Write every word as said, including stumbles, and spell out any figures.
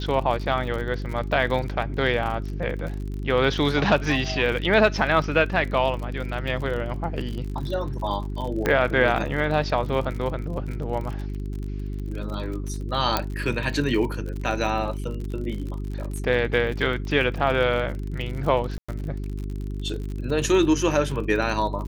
说好像有一个什么代工团队啊之类的，有的书是他自己写的，因为他产量实在太高了嘛，就难免会有人怀疑。啊，这样子吗？哦，我对啊对啊，因为他小说很多很多很多嘛。原来如此，那可能还真的有可能大家分分利益嘛，这样子。对对，就借了他的名头什么的。是，那你除了读书还有什么别的爱好吗？